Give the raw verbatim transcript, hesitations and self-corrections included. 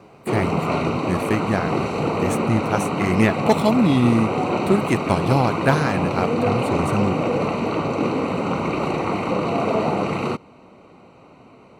แข่งของ Netflix อย่าง Disney Plus เองเนี่ยพวกเขามีธุรกิจต่อยอดได้นะครับทั้งสวนสนุก